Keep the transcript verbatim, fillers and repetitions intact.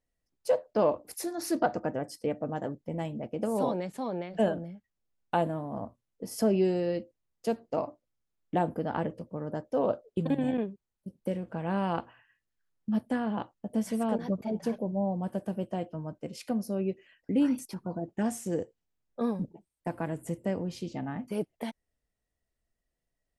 ちょっと普通のスーパーとかではちょっとやっぱまだ売ってないんだけど、そうねそうねそうね、うん、あのそういうちょっとランクのあるところだと今ね、うんうん、売ってるから、また私はドバイチョコもまた食べたいと思ってる。しかもそういうリンツとかが出す、うん、だから絶対美味しいじゃない？絶対